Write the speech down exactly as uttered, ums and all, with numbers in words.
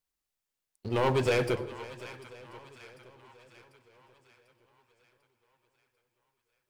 اللي هو بدايته.